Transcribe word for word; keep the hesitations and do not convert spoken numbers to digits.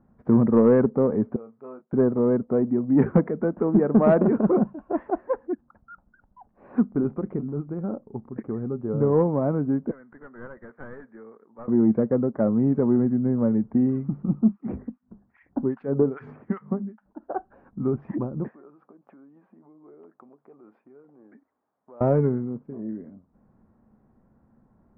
Esto es un Roberto, esto es dos, tres Roberto, ay Dios mío, acá está todo mi armario. ¿Pero es porque él los deja o porque vos se los llevas? No, mano, yo directamente cuando voy a la casa de él, yo me voy sacando camisa, voy metiendo mi maletín, voy echando lociones. Los, mano, pero esos conchudísimos, weón, ¿cómo que lociones? Mano, no sé, weón.